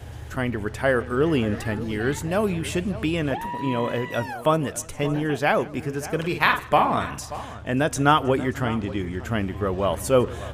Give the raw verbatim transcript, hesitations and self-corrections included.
trying to retire early in ten years. No, you shouldn't be in a you know a, a fund that's ten years out, because it's going to be half bonds, and that's not what you're trying to do. You're trying to grow wealth. So